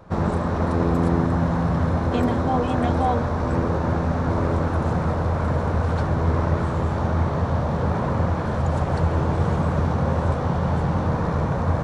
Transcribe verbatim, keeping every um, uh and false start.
In the hole, in the hole.